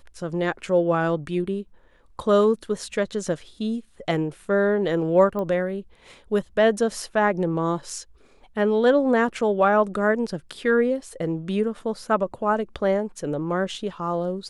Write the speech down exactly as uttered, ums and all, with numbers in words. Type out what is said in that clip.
depths of natural wild beauty, clothed with stretches of heath and fern and whortleberry, with beds of sphagnum moss, and little natural wild gardens of curious and beautiful subaquatic plants in the marshy hollows